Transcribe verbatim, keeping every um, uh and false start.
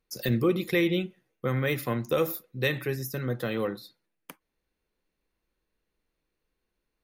and body cladding were made from tough, dent-resistant materials.